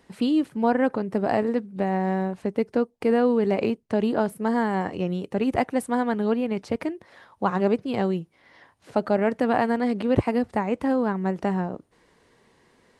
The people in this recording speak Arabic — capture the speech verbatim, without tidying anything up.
في في مرة كنت بقلب آه، في تيك توك كده، ولقيت طريقة اسمها يعني طريقة أكلة اسمها منغوليان تشيكن، وعجبتني قوي. فقررت بقى ان انا هجيب الحاجة بتاعتها وعملتها.